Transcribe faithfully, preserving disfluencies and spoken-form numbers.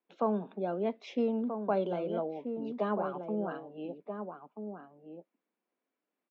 風又一村桂麗路，而家橫風橫雨。